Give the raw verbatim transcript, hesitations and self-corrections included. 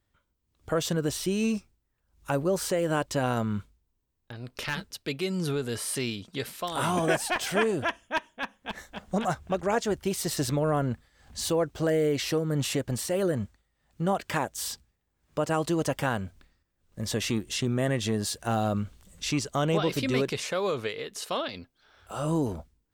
Person of the sea, I will say that... Um, and cat begins with a C. You're fine. Oh, that's true. Well, my, my graduate thesis is more on swordplay, showmanship and sailing, not cats. But I'll do what I can. And so she, she manages... Um, she's unable well, to do it... if you make a show of it, it's fine. Oh.